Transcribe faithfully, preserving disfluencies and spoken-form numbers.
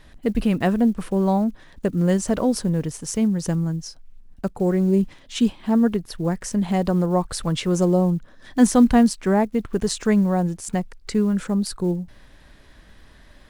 It became evident before long that Mliss had also noticed the same resemblance. Accordingly, she hammered its waxen head on the rocks when she was alone, and sometimes dragged it with a string round its neck to and from school.